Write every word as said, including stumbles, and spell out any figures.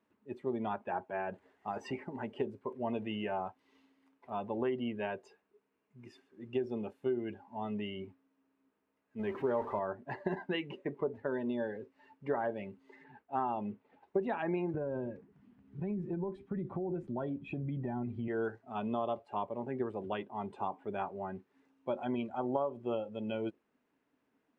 it's really not that bad. Uh, see here, my kids put one of the uh, uh, the lady that gives them the food on the in the rail car. They put her in here driving. Um, but yeah, I mean the things. It looks pretty cool. This light should be down here, uh, not up top. I don't think there was a light on top for that one. But I mean, I love the the nose.